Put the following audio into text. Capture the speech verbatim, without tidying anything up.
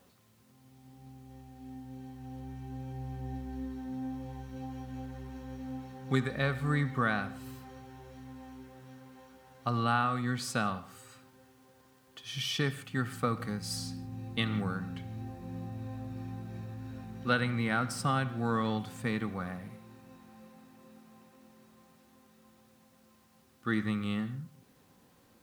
With every breath, allow yourself to shift your focus inward, letting the outside world fade away. Breathing in